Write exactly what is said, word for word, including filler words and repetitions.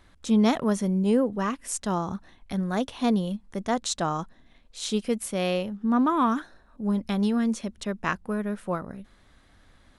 Jeanette was a new wax doll, and like Henny, the Dutch doll, she could say "Mama" when anyone tipped her backward or forward.